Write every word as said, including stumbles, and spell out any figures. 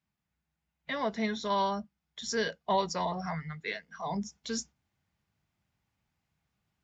因为我听说就是欧洲他们那边好像就是